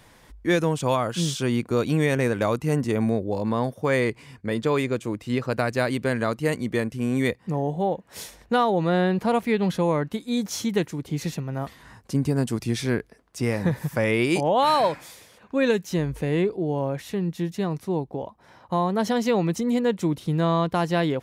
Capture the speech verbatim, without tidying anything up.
悦动首尔是一个音乐类的聊天节目，我们会每周一个主题和大家一边聊天一边听音乐。哦，那我们 Top of 悦动首尔第一期的主题是什么呢？今天的主题是减肥。哦，为了减肥我甚至这样做过。哦，那相信我们今天的主题呢，大家也